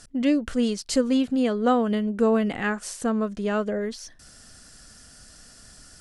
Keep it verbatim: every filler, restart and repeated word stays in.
Do please to leave me alone and go and ask some of the others.